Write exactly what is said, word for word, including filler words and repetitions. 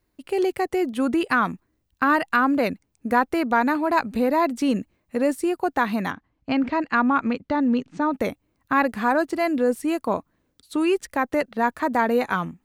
ᱨᱤᱠᱟᱹ ᱞᱮᱠᱟᱛᱮ, ᱡᱩᱫᱤ ᱟᱢ ᱟᱨ ᱟᱢᱨᱮᱱ ᱜᱟᱛᱮ ᱵᱟᱱᱟᱦᱚᱲᱟᱜ ᱵᱷᱮᱨᱟᱨ ᱡᱤᱱ ᱨᱟᱹᱥᱤᱭᱟᱹ ᱠᱚ ᱛᱟᱦᱮᱸᱱᱟ, ᱮᱱᱠᱷᱟᱱ ᱟᱢᱟᱜ ᱢᱤᱫᱴᱟᱝ ᱢᱤᱫᱥᱟᱣᱛᱮ ᱟᱨ ᱜᱷᱟᱨᱚᱸᱡᱽ ᱨᱮᱱ ᱨᱟᱹᱥᱤᱭᱟᱹ ᱠᱚ ᱥᱩᱭᱤᱪ ᱠᱟᱛᱮᱫ ᱨᱟᱠᱷᱟ ᱫᱟᱲᱮᱭᱟᱜ ᱟᱢ ᱾